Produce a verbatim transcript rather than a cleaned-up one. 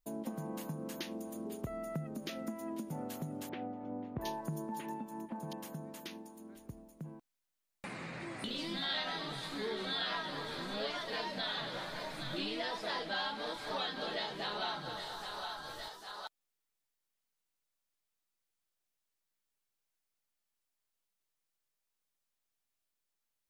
Vidas salvamos cuando las lavamos.